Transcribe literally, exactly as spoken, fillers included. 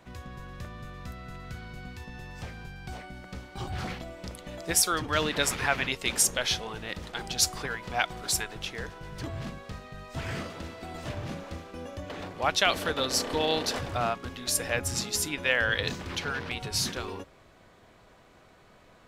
This room really doesn't have anything special in it. I'm just clearing map percentage here. Watch out for those gold uh, Medusa heads. As you see there, it turned me to stone.